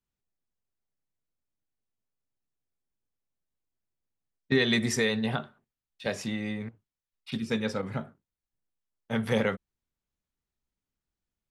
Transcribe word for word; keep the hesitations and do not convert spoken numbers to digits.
Sì, e li disegna, cioè si, ci disegna sopra. È vero.